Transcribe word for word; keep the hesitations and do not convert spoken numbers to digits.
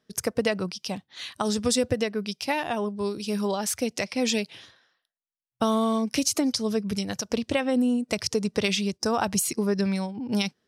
ľudská pedagogika. Ale že Božia pedagogika alebo jeho láska je taká, že uh, keď ten človek bude na to pripravený, tak vtedy prežije to, aby si uvedomil nejak